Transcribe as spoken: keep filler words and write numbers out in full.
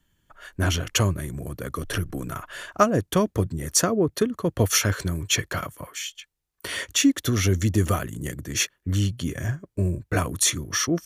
narzeczonej młodego trybuna, ale to podniecało tylko powszechną ciekawość. Ci, którzy widywali niegdyś Ligię u Plaucjuszów,